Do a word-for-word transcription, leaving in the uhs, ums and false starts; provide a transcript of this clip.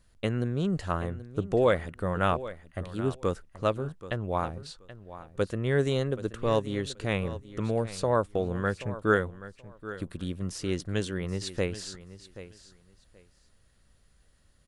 In the meantime, the boy had grown up, and he was both clever and wise. But the nearer the end of the twelve years came, the more sorrowful the merchant grew. You could even see his misery in his face.